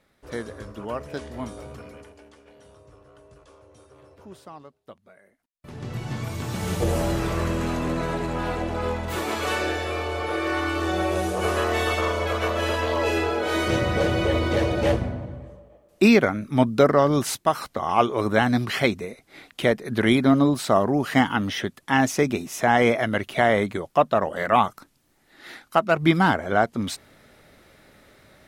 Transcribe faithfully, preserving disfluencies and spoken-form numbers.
ਫਿਰ ਦੁਆਰ ਤੇ ਤੁੰਦ ਖੁਸਾਲਤ ਤਬੈ إيران مضطرة للسبخطة على الأغذان مخيدة كانت دريدون الصاروخ عمشت آسة جيساية أمريكاية جو قطر وعراق قطر بمارة لا تمس